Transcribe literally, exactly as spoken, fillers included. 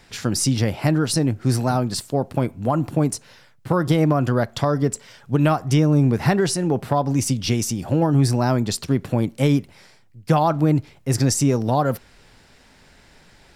from C J Henderson, who's allowing just four point one points per game on direct targets. When not dealing with Henderson, we'll probably see J C Horn, who's allowing just three point eight. Godwin is going to see a lot of